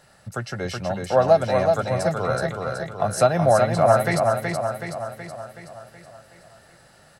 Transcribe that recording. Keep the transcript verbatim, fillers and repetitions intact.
for traditional, for traditional or eleven a m for contemporary, contemporary. On Sunday mornings on our Facebook, on our Facebook, on our Facebook, on our Facebook.